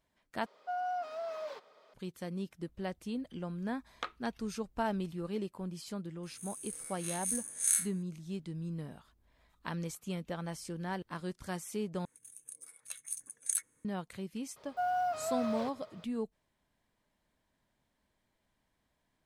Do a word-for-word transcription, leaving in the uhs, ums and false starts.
Quatre britannique de platine, l'homme nain n'a toujours pas amélioré les conditions de logement effroyables de milliers de mineurs. Amnesty International a retracé dans mineurs grévistes sont morts dus au